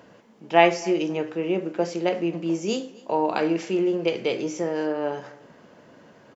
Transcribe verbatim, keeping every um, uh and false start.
drives you in your career because you like being busy or are you feeling that that is a